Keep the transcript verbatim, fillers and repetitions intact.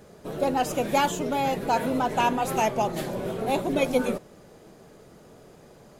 Και να σχεδιάσουμε τα βήματά μας τα επόμενα. Έχουμε και την